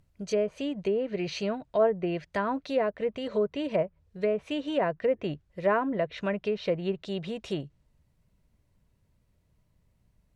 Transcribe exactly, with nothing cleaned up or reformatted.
जैसी देव ऋषियों और देवताओं की आकृति होती है, वैसी ही आकृति राम लक्ष्मण के शरीर की भी थी।